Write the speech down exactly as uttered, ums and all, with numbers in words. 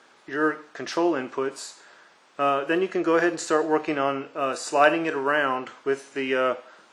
your control inputs, uh, then you can go ahead and start working on uh, sliding it around with the uh,